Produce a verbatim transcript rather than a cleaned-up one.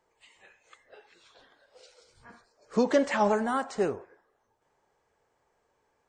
Who can tell her not to?